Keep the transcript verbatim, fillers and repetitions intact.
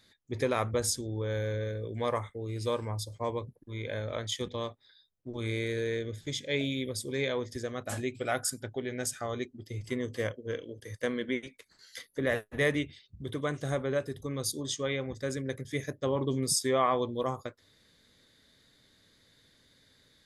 بتلعب بس و- ومرح وهزار مع صحابك وأنشطة، ومفيش أي مسؤولية أو التزامات عليك. بالعكس، أنت كل الناس حواليك بتهتني وت- وتهتم بيك. في الإعدادي بتبقى أنت بدأت تكون مسؤول شوية ملتزم، لكن في حتة برضه من الصياعة والمراهقة